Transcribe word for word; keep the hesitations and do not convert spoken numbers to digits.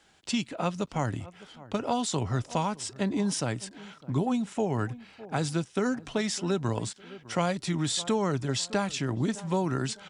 critique of the party, but also her thoughts and insights going forward as the third-place Liberals try to restore their stature with voters